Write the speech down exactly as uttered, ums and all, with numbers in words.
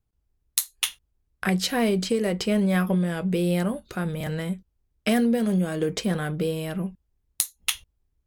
Achai tye latin nyako me abiro pa mine. En bene onywalo tyen abiro.